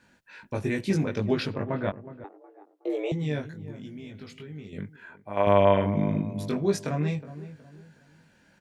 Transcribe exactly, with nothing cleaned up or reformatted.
Патриотизм- это больше пропаганда. Тем не менее, как бы имеем то, что имеем. Ам, с другой стороны